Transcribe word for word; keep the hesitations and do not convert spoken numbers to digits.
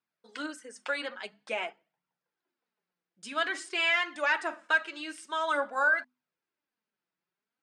lose his freedom again. Do you understand? Do I have to fucking use smaller words?